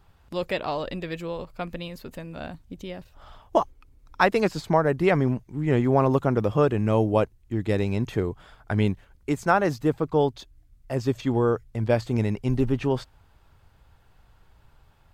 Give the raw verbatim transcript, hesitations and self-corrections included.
look at all individual companies within the E T F? Well, I think it's a smart idea. I mean, you know, you want to look under the hood and know what you're getting into. I mean, it's not as difficult as if you were investing in an individual